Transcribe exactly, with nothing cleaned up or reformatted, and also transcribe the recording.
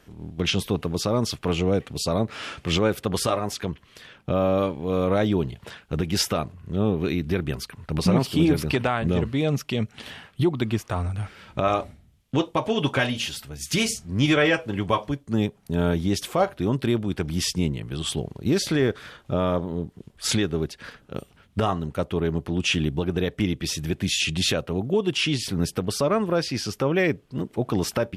большинство табасаранцев проживает, табасаран, проживает в Табасаранском э, районе, Дагестан, ну, и Дербентском. Табасаранском, ну, Киевский, да, да, Дербентский, юг Дагестана, да. А, вот по поводу количества. Здесь невероятно любопытный э, есть факт, и он требует объяснения, безусловно. Если э, следовать э, данным, которые мы получили благодаря переписи две тысячи десятого года, численность табасаран в России составляет ну, около ста